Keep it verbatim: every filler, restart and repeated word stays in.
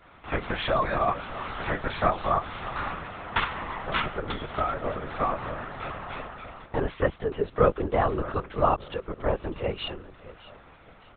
Take the shell off. Take the shells off. Put them aside over the saucer. An assistant has broken down the cooked lobster for presentation.